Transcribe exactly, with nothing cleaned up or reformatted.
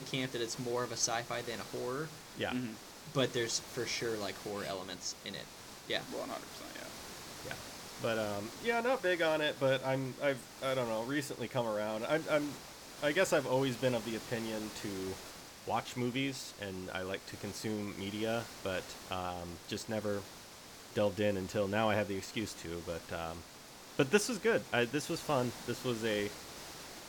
camp that it's more of a sci-fi than a horror. Yeah. Mm-hmm. But there's for sure like horror elements in it. Yeah. one hundred percent, yeah. Yeah. But um, yeah, not big on it, but I'm I've I don't know, recently come around. I'm I'm I guess I've always been of the opinion to watch movies and I like to consume media, but um, just never delved in until now I have the excuse to, but um, but this was good. I, this was fun. This was a